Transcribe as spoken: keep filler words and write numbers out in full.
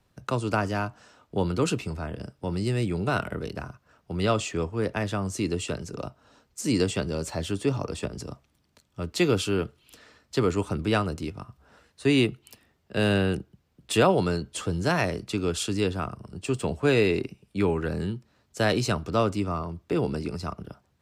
告诉大家我们都是平凡人，我们因为勇敢而伟大，我们要学会爱上自己的选择，自己的选择才是最好的选择。呃，这个是这本书很不一样的地方。所以呃，只要我们存在这个世界上，就总会有人在意想不到的地方被我们影响着。